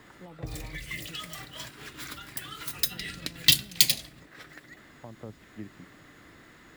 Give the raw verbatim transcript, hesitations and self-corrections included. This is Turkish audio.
Fantastik bir film.